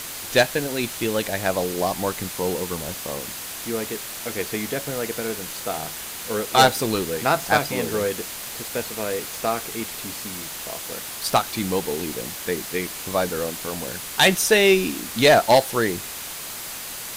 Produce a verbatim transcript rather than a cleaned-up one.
definitely feel like I have a lot more control over my phone. You like it? Okay, so you definitely like it better than stock. Or like, absolutely. Not stock absolutely. Android, to specify stock H T C software. Stock T-Mobile even. They, they provide their own firmware. I'd say, yeah, all three.